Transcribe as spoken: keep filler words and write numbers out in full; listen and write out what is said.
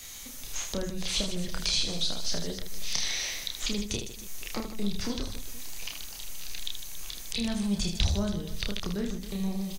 Paul me firme le côté chiant, ça, ça veut. Vous mettez un, une poudre. Et là, vous mettez trois de, trois de cobble.